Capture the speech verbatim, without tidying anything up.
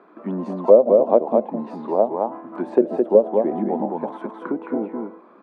Une histoire, on raconte une histoire, de cette histoire tu es libre d'en faire ce que tu veux.